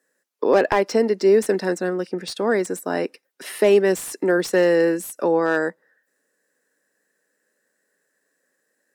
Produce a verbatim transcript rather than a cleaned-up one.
what I tend to do sometimes when I'm looking for stories is like famous nurses or